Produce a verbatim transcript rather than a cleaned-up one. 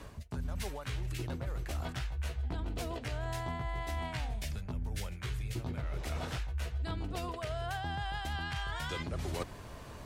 The number one movie in America. Number one. The number one movie in America. Number one. The number one.